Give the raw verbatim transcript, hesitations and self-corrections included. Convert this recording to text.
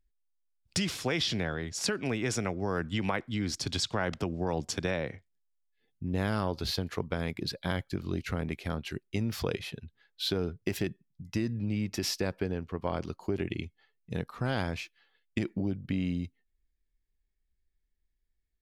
Deflationary certainly isn't a word you might use to describe the world today. Now the central bank is actively trying to counter inflation. So if it did need to step in and provide liquidity in a crash, it would be